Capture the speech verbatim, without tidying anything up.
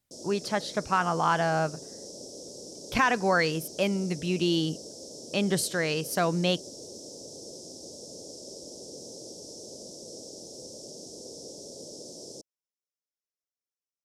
We touched upon a lot of categories in the beauty industry. So make